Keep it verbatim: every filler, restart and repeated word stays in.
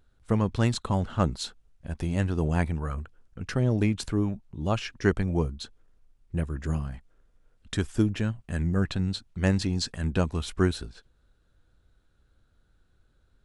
From a place called Hunt's, at the end of the wagon road, a trail leads through lush, dripping woods, never dry, to Thuja and Mertens, Menzies, and Douglas spruces.